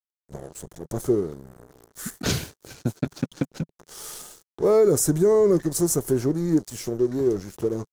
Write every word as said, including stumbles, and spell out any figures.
Non, ça prend pas feu. Ouais, là, c'est bien, là, comme ça, ça fait joli, les petits chandeliers, euh, juste là.